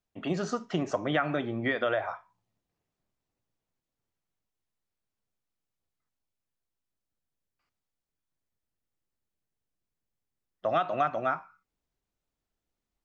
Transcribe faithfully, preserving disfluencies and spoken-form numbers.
你平时是听什么样的音乐的嘞哈？懂啊懂啊懂啊。